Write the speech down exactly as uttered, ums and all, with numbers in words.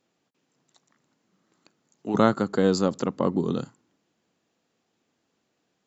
ура какая завтра погода